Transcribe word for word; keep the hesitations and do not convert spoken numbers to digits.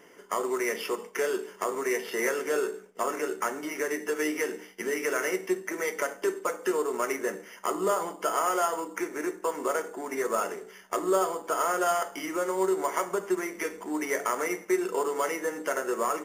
அவர்களுடைய சொற்கள், அவர்களுடைய செயல்கள், அவர்கள் அங்கீகரித்தவைகள், இவைகள் அனைத்துக்குமே கட்டுப்பட்டு ஒரு மனிதன் அல்லாஹு தஆலாவுக்கு விருப்பம் வரக்கூடியவாறு, அல்லாஹு தஆலா இவனோடு மஹப்பத்து வைக்கக்கூடிய அமைப்பில் ஒரு மனிதன் தனது வாழ்க்கை